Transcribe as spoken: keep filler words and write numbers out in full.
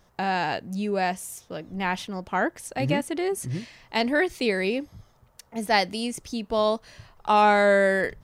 uh, U S like national parks, I mm-hmm. guess it is. Mm-hmm. And her theory is that these people are